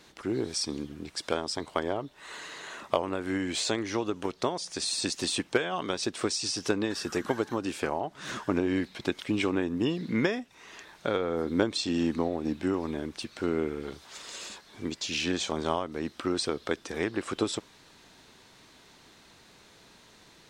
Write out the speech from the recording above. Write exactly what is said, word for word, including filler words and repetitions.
plu, c'est une expérience incroyable. Alors on a vu cinq jours de beau temps, c'était, c'était super. Ben, cette fois-ci, cette année, c'était complètement différent. On a eu peut-être qu'une journée et demie, mais euh, même si, bon, au début, on est un petit peu euh, mitigé sur les ah, ben, il pleut, ça va pas être terrible. Les photos sont